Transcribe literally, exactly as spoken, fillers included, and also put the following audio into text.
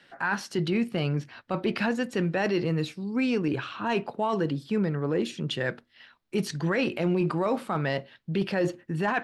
asked to do things, but because it's embedded in this really high quality human relationship, it's great. And we grow from it because that